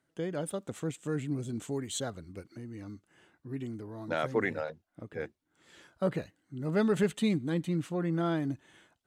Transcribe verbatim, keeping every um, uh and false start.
date? I thought the first version was in forty-seven, but maybe I'm reading the wrong. Nah, thing forty-nine. Here. Okay. Yeah. Okay. November fifteenth, nineteen forty-nine.